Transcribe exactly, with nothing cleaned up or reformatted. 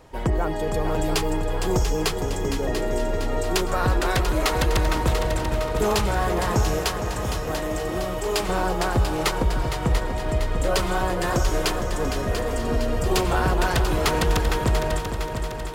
Come to Tomo Limon, who won't to the who mama do mana who mama do mana who mama